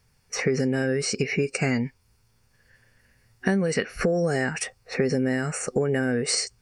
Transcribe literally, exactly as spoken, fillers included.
through the nose if you can, and let it fall out through the mouth or nose